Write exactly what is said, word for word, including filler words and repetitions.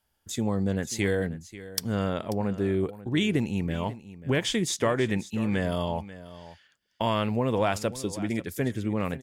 Two more minutes here. And, uh, I wanted to read an email. We actually started an email on one of the last episodes that we didn't get to finish because we went on a